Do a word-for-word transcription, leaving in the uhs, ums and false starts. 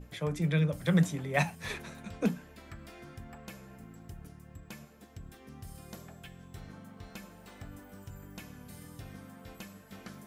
时候竞争怎么这么激烈？